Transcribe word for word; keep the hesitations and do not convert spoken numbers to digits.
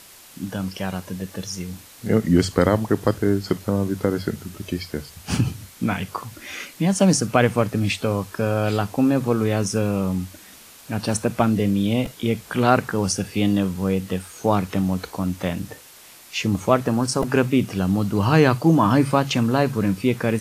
dăm chiar atât de târziu. Eu, eu speram că poate săptămâna viitoare se întâmplă chestia asta. N-ai cum. Mie asta mi se pare foarte mișto, că la cum evoluează această pandemie, e clar că o să fie nevoie de foarte mult content. Și foarte mult s-au grăbit la modul, hai acum, hai facem live-uri în fiecare